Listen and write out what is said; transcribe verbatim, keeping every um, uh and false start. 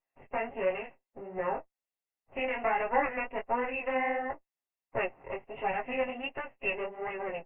canciones, no. Sin embargo, lo que he podido, pues, escuchar así de lejitos, tiene muy bonito.